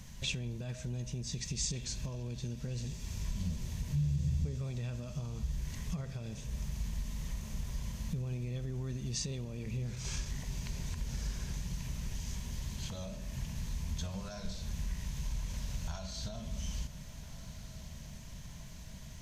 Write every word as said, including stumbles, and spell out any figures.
back from nineteen sixty-six all the way to the present. We're going to have a uh, archive. We want to get every word that you say while you're here. So, told us ourselves